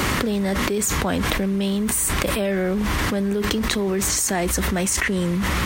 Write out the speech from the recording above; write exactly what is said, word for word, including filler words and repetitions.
plane at this point remains the error when looking towards the sides of my screen.